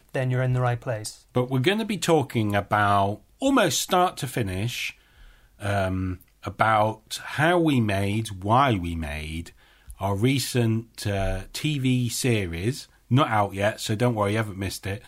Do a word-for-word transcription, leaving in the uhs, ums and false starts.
then you're in the right place. But we're going to be talking about, almost start to finish, um, about how we made, why we made our recent uh, T V series. Not out yet, so don't worry, you haven't missed it.